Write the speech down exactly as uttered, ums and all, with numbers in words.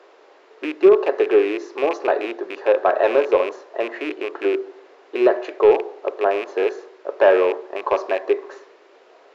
Video categories most likely to be hurt by Amazon's entry include electrical, appliances, apparel, and cosmetics.